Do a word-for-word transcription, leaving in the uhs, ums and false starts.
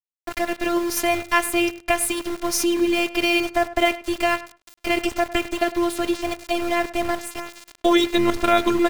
reproducen hace casi imposible creer esta práctica, creer que esta práctica tuvo su origen en un arte marcial. Hoy en nuestra columna